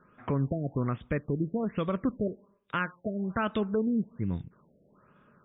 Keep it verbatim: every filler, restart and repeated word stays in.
raccontato un aspetto di ciò e soprattutto ha cantato benissimo.